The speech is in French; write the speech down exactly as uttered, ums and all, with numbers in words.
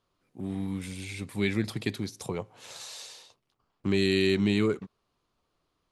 où je je pouvais jouer le truc et tout, c'était trop bien. Mais, mais ouais.